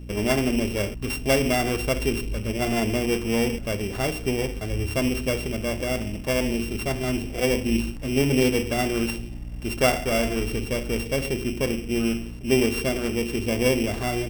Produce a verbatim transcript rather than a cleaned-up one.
The memorandum was a display banner such as the one on Millwood Road by the high school, and there was some discussion about that, and the problem is that sometimes all of these illuminated banners distract drivers, et cetera, especially if you put it near Lewis Center, which is already a high